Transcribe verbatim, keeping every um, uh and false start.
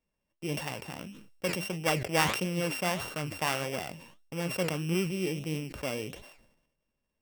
the entire time. But just like watching yourself from far away. Almost like a movie is being played.